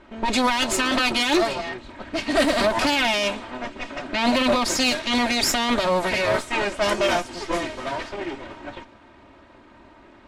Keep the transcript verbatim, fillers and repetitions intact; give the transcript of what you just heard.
Would you ride Samba again? Oh, yeah. Okay. Now I'm going to go see interview Samba over here.